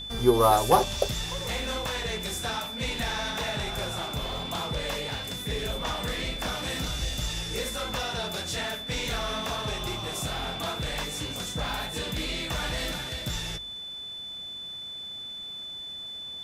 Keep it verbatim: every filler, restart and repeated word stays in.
Your, uh, what?